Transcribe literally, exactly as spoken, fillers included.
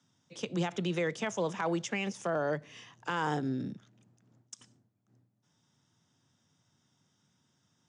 we have to be very careful of how we transfer um,